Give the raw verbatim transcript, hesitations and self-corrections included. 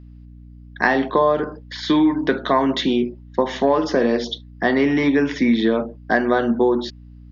Alcor sued the county for false arrest and illegal seizure and won both.